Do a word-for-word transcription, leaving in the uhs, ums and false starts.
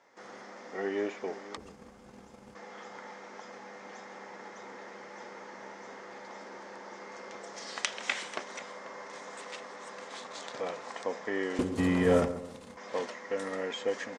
Very useful. Top here is the uh, voltage generator section.